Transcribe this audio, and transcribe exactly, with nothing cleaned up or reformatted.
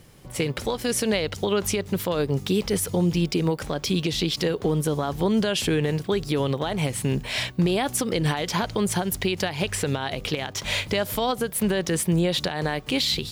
zehn professionell produzierten Folgen geht es um die Demokratiegeschichte unserer wunderschönen Region Rheinhessen. Mehr zum Inhalt hat uns Hans-Peter Hexemer erklärt, der Vorsitzende des Niersteiner Geschichtskreis.